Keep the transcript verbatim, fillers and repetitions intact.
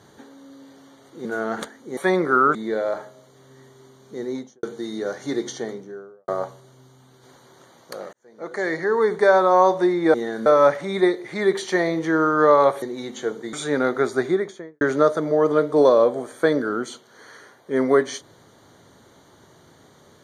in a in finger uh, in each of the uh, heat exchanger. Uh, uh, okay, here we've got all the uh, in, uh, heat heat exchanger uh, in each of these. You know, because the heat exchanger is nothing more than a glove with fingers in which